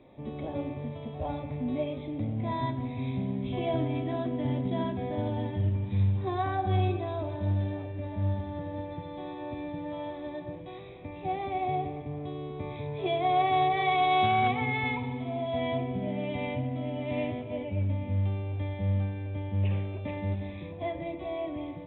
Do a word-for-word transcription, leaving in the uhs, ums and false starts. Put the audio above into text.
The closest approximation to God, He only knows the juggler. All we know out love. Yeah, yeah, yeah, yeah. Every day we